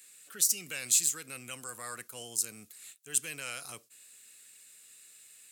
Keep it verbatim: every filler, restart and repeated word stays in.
Christine Benz, she's written a number of articles, and there's been a, a